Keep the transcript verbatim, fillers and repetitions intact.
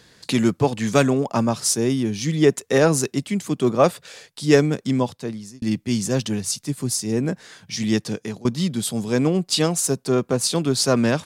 qui est le port du Vallon à Marseille. Juliette Herz est une photographe qui aime immortaliser les paysages de la cité phocéenne. Juliette Hérodi, de son vrai nom, tient cette passion de sa mère